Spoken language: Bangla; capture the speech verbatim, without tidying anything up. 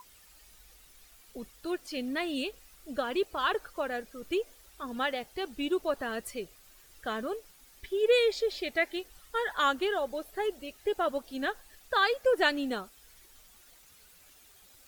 উত্তর চেন্নাইয়ে গাড়ি পার্ক করার প্রতি আমার একটা বিরূপতা আছে, কারণ ফিরে এসে সেটাকে আর আগের অবস্থায় দেখতে পাবো কিনা তাই তো জানি না।